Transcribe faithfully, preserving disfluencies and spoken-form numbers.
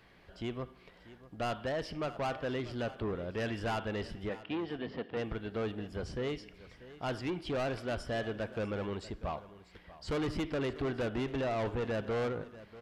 da décima quarta legislatura, realizada nesse dia quinze de setembro de dois mil e dezesseis, às vinte horas, da sede da Câmara Municipal. Solicito a leitura da Bíblia ao vereador